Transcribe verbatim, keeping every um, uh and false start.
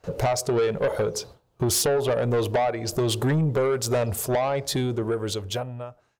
that passed away in Uhud, whose souls are in those bodies, those green birds then fly to the rivers of Jannah.